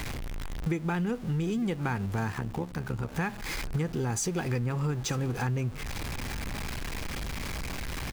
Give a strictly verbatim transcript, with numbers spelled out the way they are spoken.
Việc ba nước Mỹ, Nhật Bản và Hàn Quốc tăng cường hợp tác, nhất là xích lại gần nhau hơn trong lĩnh vực an ninh,